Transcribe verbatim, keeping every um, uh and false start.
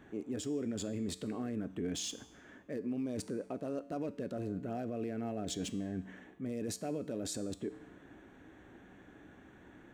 ja suurin osa ihmisistä on aina työssä. Et mun mielestä tavoitteet asetetaan aivan liian alas, jos me ei, me ei edes tavoitella sellaista